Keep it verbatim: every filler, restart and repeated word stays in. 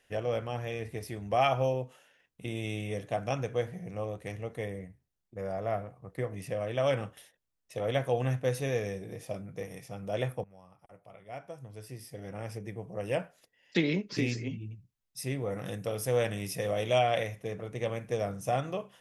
Ya lo demás es que si un bajo y el cantante, pues, que es lo que, es lo que le da la cuestión. Y se baila, bueno, se baila con una especie de, de san- de sandalias como a- alpargatas, no sé si se verán ese tipo por allá. Sí, sí, sí. Y sí, bueno, entonces, bueno, y se baila este, prácticamente danzando.